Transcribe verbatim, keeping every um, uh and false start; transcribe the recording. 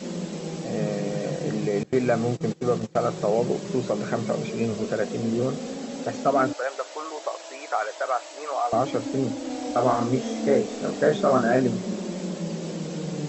الفيلا ممكن تبقى من ثلاث طوابق توصل ل خمسة وعشرين وثلاثين مليون، بس طبعا الكلام ده كله تقسيط على سبع سنين وعلى عشر سنين، طبعا مش كاش، لو كاش طبعا اقل من كده.